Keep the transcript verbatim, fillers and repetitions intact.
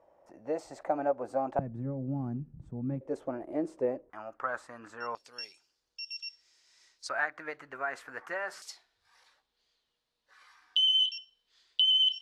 This is coming up with zone type zero one, so we'll make this one an instant, and we'll press in zero three. So activate the device for the test.